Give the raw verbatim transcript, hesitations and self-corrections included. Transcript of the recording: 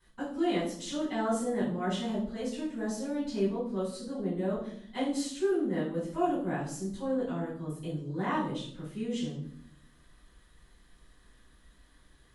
A glance showed Allison that Marcia had placed her dresser and table close to the window and strewn them with photographs and toilet articles in lavish profusion.